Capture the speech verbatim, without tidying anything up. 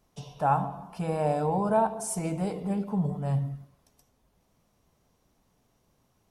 Città che è ora sede del comune.